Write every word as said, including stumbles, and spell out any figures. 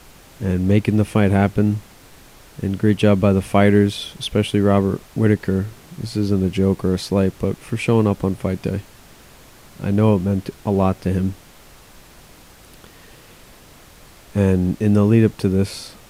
and making the fight happen. And great job by the fighters, especially Robert Whitaker. This isn't a joke or a slight, but for showing up on fight day. I know it meant a lot to him. And in the lead up to this,